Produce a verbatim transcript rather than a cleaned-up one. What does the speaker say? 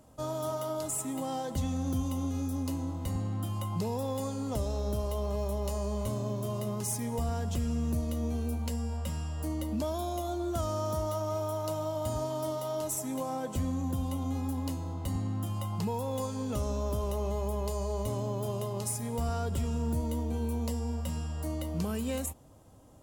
síwájú mo ń lọ síwájú mo ń lọ síwájú mo ń lọ síwájú.